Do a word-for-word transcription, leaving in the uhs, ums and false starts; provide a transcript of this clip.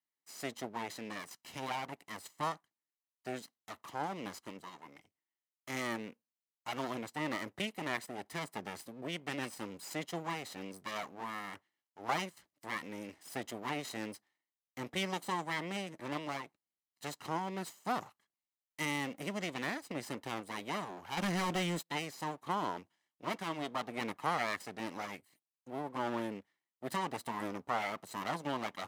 situation that's chaotic as fuck, there's a calmness comes over me. And I don't understand it. And Pete can actually attest to this. We've been in some situations that were life-threatening situations, and Pete looks over at me, and I'm like, just calm as fuck. And he would even ask me sometimes, like, yo, how the hell do you stay so calm? One time we were about to get in a car accident, like, we were going, we told the story in a prior episode, I was going like a